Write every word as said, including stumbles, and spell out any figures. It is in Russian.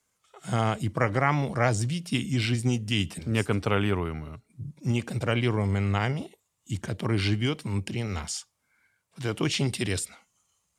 и программу развития и жизнедеятельности. Неконтролируемую. Неконтролируемую нами и который живет внутри нас. Вот это очень интересно.